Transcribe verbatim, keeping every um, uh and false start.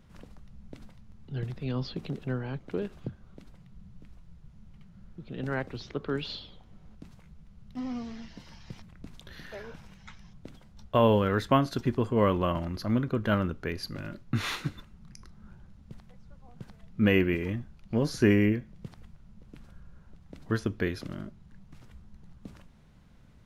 Is there anything else we can interact with? We can interact with slippers. Mm. Okay. Oh, it responds to people who are alone, so I'm gonna go down in the basement. Maybe. We'll see. Where's the basement?